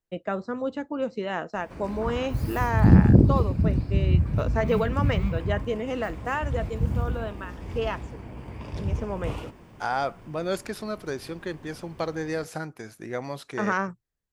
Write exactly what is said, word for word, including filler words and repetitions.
me causa mucha curiosidad, o sea, cómo es la, todo, pues, que, o sea, llegó el momento, ya tienes el altar, ya tienes todo lo demás, ¿qué haces en ese momento? Ah, bueno, es que es una tradición que empieza un par de días antes, digamos que Ajá,